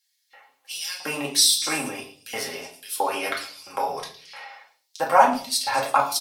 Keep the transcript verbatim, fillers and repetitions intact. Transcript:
He had been extremely busy before he had come on board. The Prime Minister had asked